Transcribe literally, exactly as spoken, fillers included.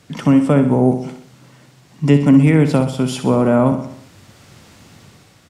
twenty-five volt. This one here is also swelled out.